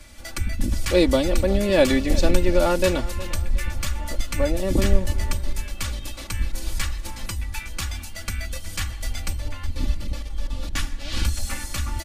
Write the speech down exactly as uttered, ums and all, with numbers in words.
Eh, banyak penyu ya, di ujung sana juga ada nah. Banyaknya penyu.